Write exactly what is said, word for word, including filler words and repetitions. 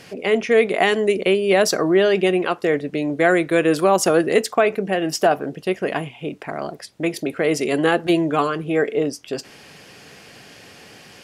The N-Trig and the A E S are really getting up there to being very good as well. So it's quite competitive stuff. And particularly, I hate parallax. It makes me crazy. And that being gone here is just